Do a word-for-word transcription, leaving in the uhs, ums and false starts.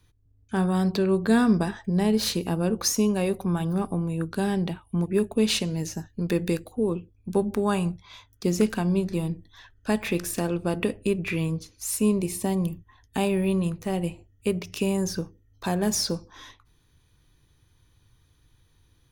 Abantu rugamba narishi abarikusingayo kumanywa omu Uganda omu by'okweshemeza ni Bebe Cool, Bobi Wine, Jose Chameleone, Patrick Salvador Idris, Cindy Sanyu, Irene Ntale, Eddy Kenzo, Pallaso